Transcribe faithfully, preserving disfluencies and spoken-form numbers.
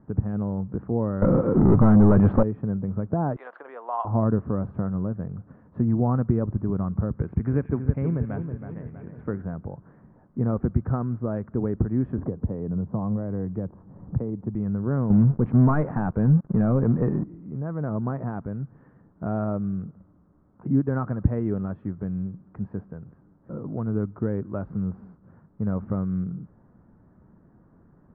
the panel before uh, regarding the legislation and things like that, you know, it's going to be a lot harder for us to earn a living. So you want to be able to do it on purpose, because if the payment method changes, for example, you know, if it becomes like the way producers get paid and the songwriter gets paid to be in the room, which might happen, you know, it, it, you never know, it might happen. Um, you, they're not going to pay you unless you've been consistent. Uh, one of the great lessons, you know, from